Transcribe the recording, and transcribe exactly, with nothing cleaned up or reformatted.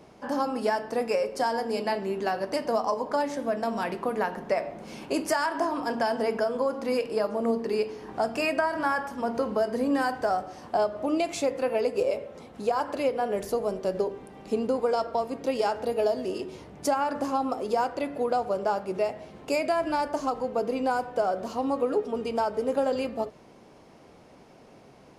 ಧಾಮ್ ಯಾತ್ರೆಗೆ ಚಾಲನೆಯನ್ನ ನೀಡಲಾಗುತ್ತೆ ಅಥವಾ ಅವಕಾಶವನ್ನ ಮಾಡಿಕೊಡಲಾಗುತ್ತೆ. ಈ ಚಾರ್ ಧಾಮ್ ಅಂತ ಅಂದ್ರೆ ಗಂಗೋತ್ರಿ, ಯಮುನೋತ್ರಿ, ಕೇದಾರ್ನಾಥ್ ಮತ್ತು ಬದ್ರಿನಾಥ್ ಪುಣ್ಯಕ್ಷೇತ್ರಗಳಿಗೆ ಯಾತ್ರೆಯನ್ನ ನಡೆಸುವಂಥದ್ದು. ಹಿಂದೂಗಳ ಪವಿತ್ರ ಯಾತ್ರೆಗಳಲ್ಲಿ ಚಾರ್ ಧಾಮ್ ಯಾತ್ರೆ ಕೂಡ ಒಂದಾಗಿದೆ. ಕೇದಾರ್ನಾಥ್ ಹಾಗೂ ಬದ್ರಿನಾಥ್ ಧಾಮಗಳು ಮುಂದಿನ ದಿನಗಳಲ್ಲಿ ಭಕ್ತ